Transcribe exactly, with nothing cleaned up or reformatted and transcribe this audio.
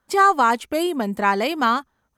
જ્યાં વાજપેયી મંત્રાલયમાં